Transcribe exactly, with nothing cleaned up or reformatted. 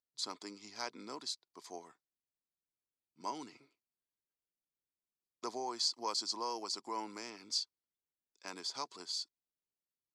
something he hadn't noticed before. Moaning. The voice was as low as a grown man's, and as helpless